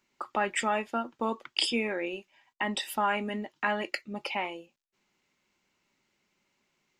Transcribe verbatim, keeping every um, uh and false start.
by driver Bob Currie and fireman Alec Mackay.